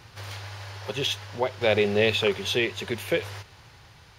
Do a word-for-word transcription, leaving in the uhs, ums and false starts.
I just whack that in there so you can see it's a good fit.